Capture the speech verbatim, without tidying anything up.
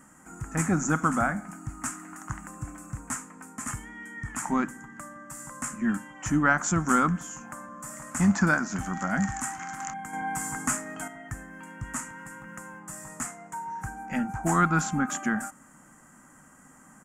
Take a zipper bag, put your two racks of ribs into that zipper bag, and pour this mixture